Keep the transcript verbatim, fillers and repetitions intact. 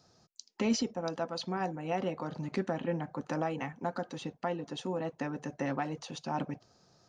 Teisipäeval tabas maailma järjekordne küberrünnakute laine, nakatusid paljude suurettevõtete ja valitsuste arvutid.